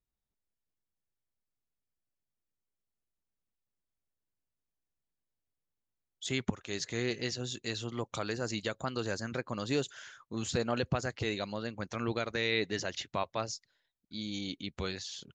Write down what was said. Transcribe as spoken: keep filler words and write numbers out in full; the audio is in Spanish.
Sí, porque es que esos, esos locales así ya cuando se hacen reconocidos, usted no le pasa que, digamos, encuentra un lugar de, de salchipapas y, y pues